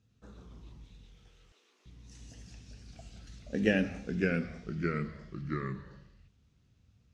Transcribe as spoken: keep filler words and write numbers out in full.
Again. Again, again, again.